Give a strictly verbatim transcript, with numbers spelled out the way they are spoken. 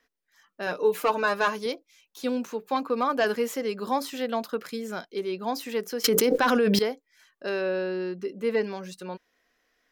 euh, aux formats variés, qui ont pour point commun d'adresser les grands sujets de l'entreprise et les grands sujets de société par le biais euh, d'événements, justement.